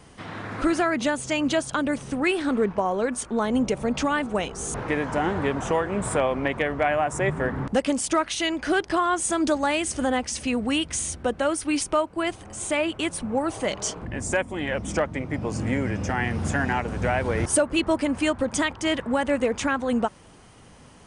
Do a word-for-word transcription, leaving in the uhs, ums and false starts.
Crews are adjusting just under three hundred bollards lining different driveways. Get it done, get them shortened, so make everybody a lot safer. The construction could cause some delays for the next few weeks, but those we spoke with say it's worth it. It's definitely obstructing people's view to try and turn out of the driveway. So people can feel protected whether they're traveling by